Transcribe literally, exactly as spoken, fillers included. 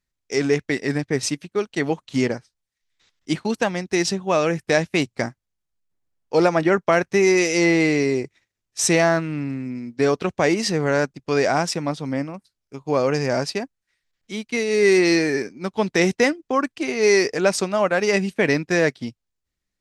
el espe- en específico el que vos quieras. Y justamente ese jugador esté A F K, o la mayor parte eh, sean de otros países, ¿verdad? Tipo de Asia más o menos, los jugadores de Asia, y que no contesten porque la zona horaria es diferente de aquí.